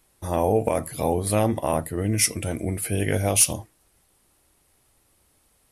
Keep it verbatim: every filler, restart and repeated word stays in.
Hao war grausam, argwöhnisch und ein unfähiger Herrscher.